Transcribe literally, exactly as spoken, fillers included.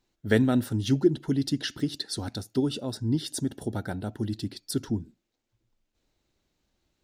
Wenn man von Jugendpolitik spricht, so hat das durchaus nichts mit Propagandapolitik zu tun.